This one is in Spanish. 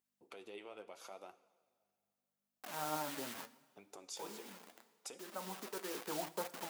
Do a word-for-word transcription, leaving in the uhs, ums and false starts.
Pues ya iba de bajada. Ah, entiendo. Entonces... Oye, sí. ¿Esta música te, te gusta así